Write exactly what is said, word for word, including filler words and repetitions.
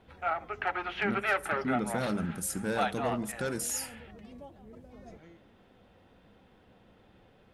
طفولة فعلا، بس ده يعتبر مفترس.